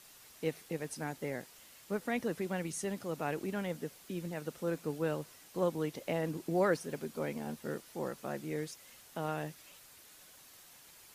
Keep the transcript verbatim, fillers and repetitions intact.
if, if it's not there. But frankly, if we want to be cynical about it, we don't have the, even have the political will globally to end wars that have been going on for four or five years. Uh,